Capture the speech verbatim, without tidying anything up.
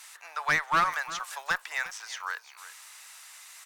the way Romans or Philippians is written.